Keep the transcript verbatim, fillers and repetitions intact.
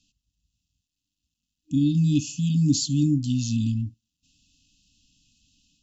полный фильм с вин дизелем